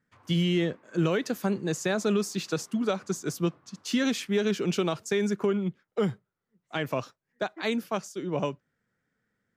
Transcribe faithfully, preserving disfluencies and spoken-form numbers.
Die Leute fanden es sehr, sehr lustig, dass du dachtest, es wird tierisch schwierig und schon nach zehn Sekunden äh, einfach. Der einfachste überhaupt.